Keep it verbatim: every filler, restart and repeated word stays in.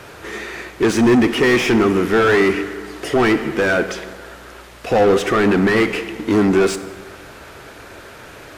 is an indication of the very point that Paul is trying to make in this